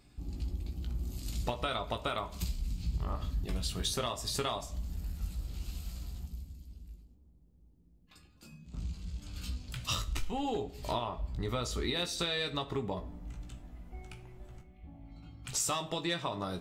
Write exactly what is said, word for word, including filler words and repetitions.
Patera, patera. Ah, nie weszło. Jeszcze raz, jeszcze raz. Ach, pu! A, nie weszło. Jeszcze jedna próba. Sam podjechał nawet.